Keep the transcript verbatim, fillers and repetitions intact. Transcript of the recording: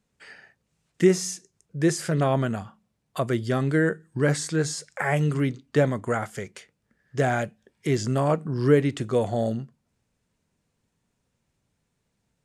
This, this phenomena of a younger, restless, angry demographic that is not ready to go home